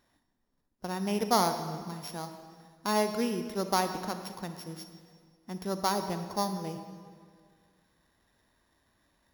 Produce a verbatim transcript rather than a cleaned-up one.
But I made a bargain with myself. I agreed to abide the consequences, and to abide them calmly.